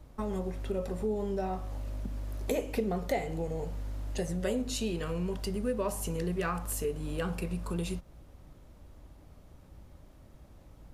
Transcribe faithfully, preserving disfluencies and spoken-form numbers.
ha una cultura profonda e che mantengono. Cioè se vai in Cina, in molti di quei posti, nelle piazze di anche piccole città,